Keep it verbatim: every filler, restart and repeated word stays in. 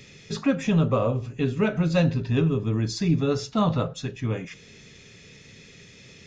The description above is representative of a receiver startup situation.